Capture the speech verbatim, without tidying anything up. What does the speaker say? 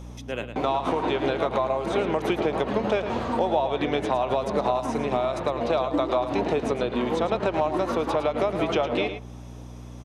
Նախորդ և ներկա կառավարությունները մրցույթ են կպկում, թե ով ավելի մեծ հարված կհասցնի Հայաստանում, թե արտագաղթին, թե ծնելիությանը, թե մարդկանց սոցիալական վիճակի